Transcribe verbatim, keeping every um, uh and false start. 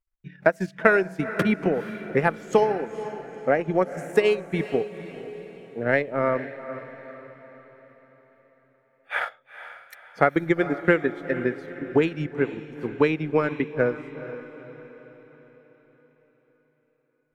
That's his currency. People, they have souls, right? He wants to save people, right? Um, so I've been given this privilege, and this weighty privilege. It's a weighty one because